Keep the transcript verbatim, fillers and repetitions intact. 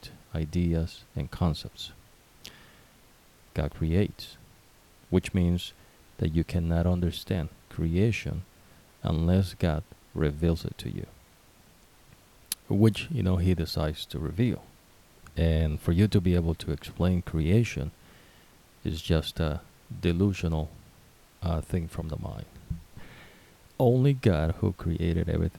ideas and concepts. God creates, which means that you cannot understand creation unless God reveals it to you, which, you know, he decides to reveal. And for you to be able to explain creation is just a delusional uh, thing from the mind. Only God, who created everything